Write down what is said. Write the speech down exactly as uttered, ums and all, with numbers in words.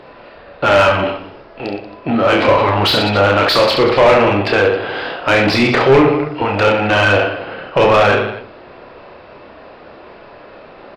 ähm, einfach, man muss dann nach Salzburg fahren und äh, einen Sieg holen und dann, äh, aber